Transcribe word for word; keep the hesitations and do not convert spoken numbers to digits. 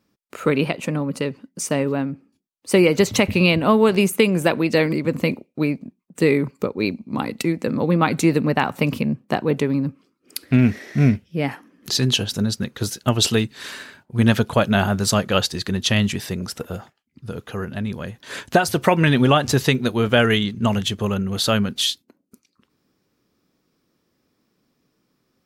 pretty heteronormative. So, um, so yeah, just checking in. Oh, what are these things that we don't even think we do, but we might do them, or we might do them without thinking that we're doing them. Mm, mm. Yeah. It's interesting, isn't it? Because obviously we never quite know how the zeitgeist is going to change with things that are that are current anyway. That's the problem in it. We like to think that we're very knowledgeable and we're so much